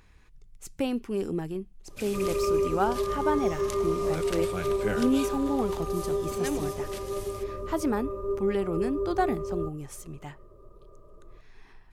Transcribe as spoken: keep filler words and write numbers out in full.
스페인풍의 음악인 스페인 랩소디와 하바네라 등의 발표에 이미 성공을 거둔 적이 있었습니다. 하지만 볼레로는 또 다른 성공이었습니다.